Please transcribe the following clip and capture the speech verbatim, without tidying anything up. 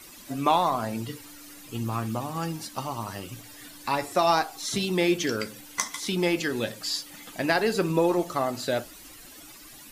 mind, in my mind's eye, I thought C major, C major licks. And that is a modal concept.